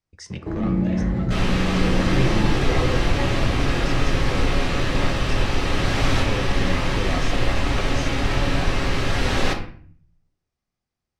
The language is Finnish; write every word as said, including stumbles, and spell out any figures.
Miksi niinku ranteista?